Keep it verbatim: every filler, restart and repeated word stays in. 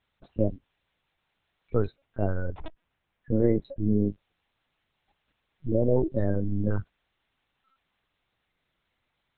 So first, uh, create a new model and uh,